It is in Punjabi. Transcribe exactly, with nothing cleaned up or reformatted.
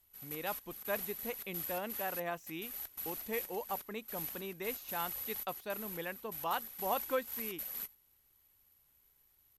ਮੇਰਾ ਪੁੱਤਰ ਜਿੱਥੇ ਇੰਟਰਨ ਕਰ ਰਿਹਾ ਸੀ, ਉੱਥੇ ਉਹ ਆਪਣੀ ਕੰਪਨੀ ਦੇ ਸ਼ਾਂਤਚਿੱਤ ਅਫ਼ਸਰ ਨੂੰ ਮਿਲਣ ਤੋਂ ਬਾਅਦ ਬਹੁਤ ਖੁਸ਼ ਸੀ।